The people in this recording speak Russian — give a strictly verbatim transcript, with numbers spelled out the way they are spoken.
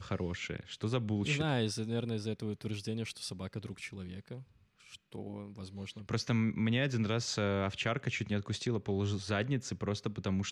хорошее? Что за булщит? Не знаю, из-за, наверное, из-за этого утверждения, что собака друг человека, что, возможно... Просто мне один раз овчарка чуть не откусила пол задницы просто потому, что